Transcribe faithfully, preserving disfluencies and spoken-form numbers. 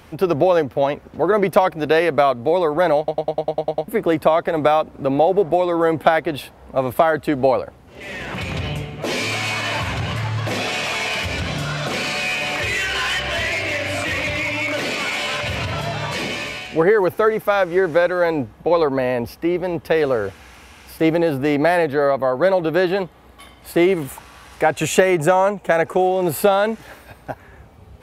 To the boiling point, we're going to be talking today about boiler rental, specifically talking about the mobile boiler room package of a fire tube boiler. We're here with thirty-five year veteran boiler man, Stephen Taylor. Stephen is the manager of our rental division. Steve, got your shades on, kind of cool in the sun.